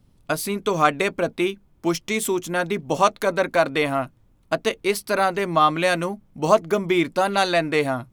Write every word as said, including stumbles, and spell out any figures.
ਅਸੀਂ ਤੁਹਾਡੇ ਪ੍ਰਤੀ ਪੁਸ਼ਟੀ ਸੂਚਨਾ ਦੀ ਬਹੁਤ ਕਦਰ ਕਰਦੇ ਹਾਂ ਅਤੇ ਇਸ ਤਰ੍ਹਾਂ ਦੇ ਮਾਮਲਿਆਂ ਨੂੰ ਬਹੁਤ ਗੰਭੀਰਤਾ ਨਾਲ ਲੈਂਦੇ ਹਾਂ।